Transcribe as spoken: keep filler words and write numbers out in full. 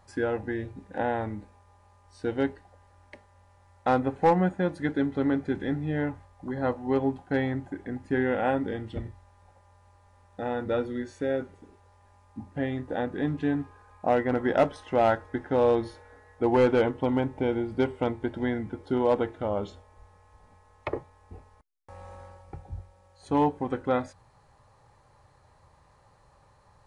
C R V, and Civic. And the four methods get implemented in here. We have weld, paint, interior, and engine. And as we said, paint and engine are going to be abstract because the way they're implemented is different between the two other cars. So for the class